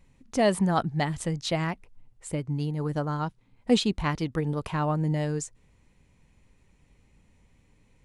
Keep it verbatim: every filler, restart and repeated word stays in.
"Does not matter, Jack," said Nina with a laugh, as she patted Brindle Cow on the nose.